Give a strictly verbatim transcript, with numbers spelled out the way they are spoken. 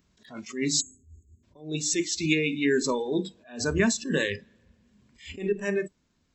countries, only sixty-eight years old as of yesterday. Independence